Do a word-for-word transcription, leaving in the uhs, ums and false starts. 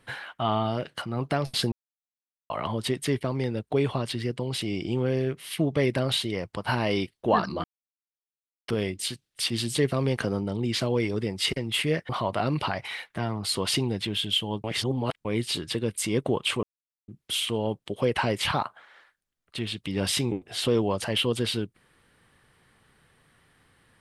啊、呃可能当时。然后这这方面的规划这些东西，因为父辈当时也不太管嘛，对，这其实这方面可能能力稍微有点欠缺，很好的安排，但所幸的就是说，目前为止这个结果出来，说不会太差，就是比较幸运，所以我才说这是